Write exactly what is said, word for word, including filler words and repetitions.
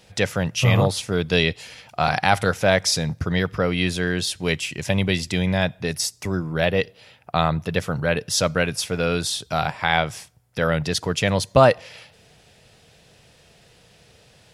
different channels uh-huh. for the uh, After Effects and Premiere Pro users, which if anybody's doing that, it's through Reddit. Um, the different Reddit subreddits for those uh, have their own Discord channels. But